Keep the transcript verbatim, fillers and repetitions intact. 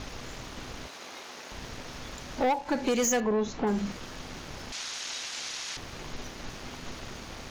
окко перезагрузка.